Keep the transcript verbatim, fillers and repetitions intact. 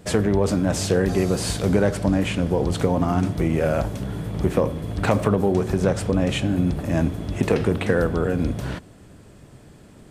Surgery wasn't necessary, gave us a good explanation of what was going on. We, uh, we felt comfortable with his explanation, and, and he took good care of her. And